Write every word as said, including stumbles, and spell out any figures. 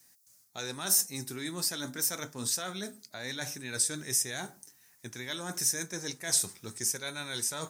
Además, instruimos a la empresa responsable, a E L A Generación S A, entregar los antecedentes del caso, los que serán analizados